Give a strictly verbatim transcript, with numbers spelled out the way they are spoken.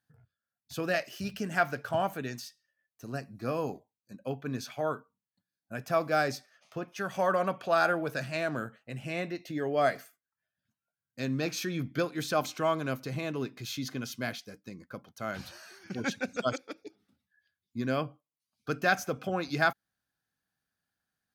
so that he can have the confidence to let go and open his heart. And I tell guys, put your heart on a platter with a hammer and hand it to your wife. And make sure you've built yourself strong enough to handle it, because she's going to smash that thing a couple times. You know? But that's the point. You have